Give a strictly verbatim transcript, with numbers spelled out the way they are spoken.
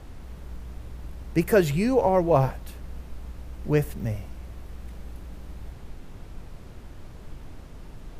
Because you are what? With me.